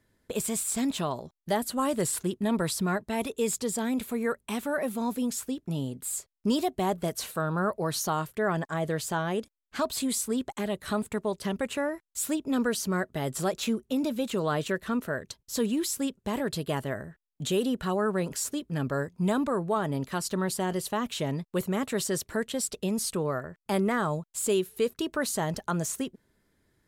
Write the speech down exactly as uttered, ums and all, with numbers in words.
is essential. That's why the Sleep Number Smart Bed is designed for your ever-evolving sleep needs. Need a bed that's firmer or softer on either side? Helps you sleep at a comfortable temperature? Sleep Number Smart Beds let you individualize your comfort, so you sleep better together. J D Power ranks Sleep Number number one in customer satisfaction with mattresses purchased in-store. And now, save fifty percent on the Sleep